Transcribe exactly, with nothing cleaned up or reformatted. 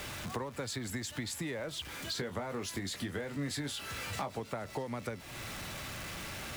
πρότασης δυσπιστίας σε βάρος της κυβέρνησης από τα κόμματα